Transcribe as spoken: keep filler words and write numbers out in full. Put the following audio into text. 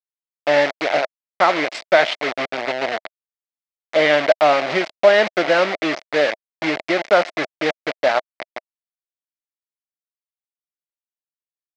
and uh, probably especially within the ministry. And um, his plan for them is this. He gives us this gift of baptism.